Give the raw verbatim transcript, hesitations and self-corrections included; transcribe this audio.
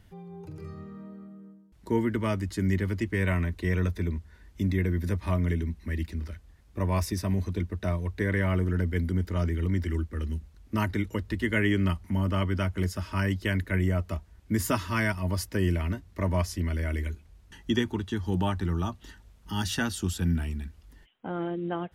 Covid ബാധിച്ച് നിരവധി പേരാണ് കേരളത്തിലും ഇന്ത്യയുടെ വിവിധ ഭാഗങ്ങളിലും മരിക്കുന്നത്. പ്രവാസി സമൂഹത്തിൽപ്പെട്ട ഒട്ടേറെ ആളുകളുടെ ബന്ധുമിത്രാദികളും ഇതിലുൾപ്പെടുന്നു. നാട്ടിൽ ഒറ്റയ്ക്ക് കഴിയുന്ന മാതാപിതാക്കളെ സഹായിക്കാൻ കഴിയാത്ത നിസ്സഹായ അവസ്ഥയിലാണ് പ്രവാസി മലയാളികൾ. ഇതേക്കുറിച്ച് ഹോബാട്ടിലുള്ള ആശ സൂസൻ നൈനൻ.